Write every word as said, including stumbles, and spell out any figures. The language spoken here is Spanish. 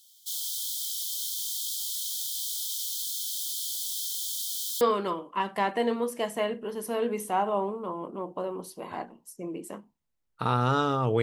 No, no, acá tenemos que hacer el proceso del visado, aún no, no podemos viajar sin visa. Ah, bueno.